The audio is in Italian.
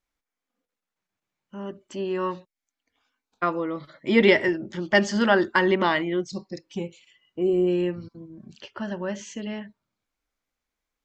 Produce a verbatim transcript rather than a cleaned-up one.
Oddio, cavolo. Io ri- eh, penso solo al- alle mani, non so perché. Ehm, che cosa può essere?